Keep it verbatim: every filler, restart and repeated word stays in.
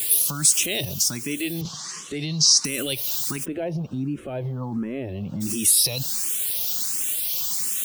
first chance. Like they didn't they didn't stay like like the guy's an eighty-five year old man and, and he said